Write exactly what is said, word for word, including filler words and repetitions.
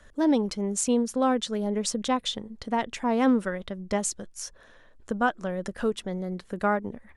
Leamington seems largely under subjection to that triumvirate of despots, the butler, the coachman, and the gardener.